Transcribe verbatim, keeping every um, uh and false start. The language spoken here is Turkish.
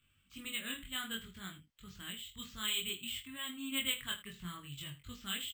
timini ön planda tutan TOSAŞ bu sayede iş güvenliğine de katkı sağlayacak. TOSAŞ,